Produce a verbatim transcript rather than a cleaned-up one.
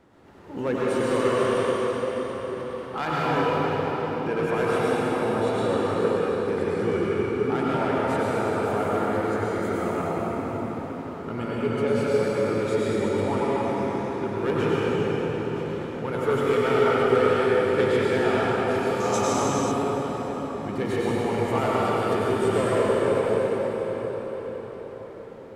Like a cigar. I know that if I smoke all the cigars that is good, I know I can set that for five hundred years from now. I mean, a good test is like the W C C one twenty, the British. When it first came out, it takes you down. We take you one twenty-five.